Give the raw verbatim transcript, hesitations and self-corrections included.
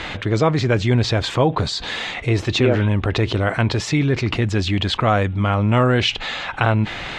Because obviously that's UNICEF's focus, is the children yeah. in particular, and to see little kids, as you describe, malnourished and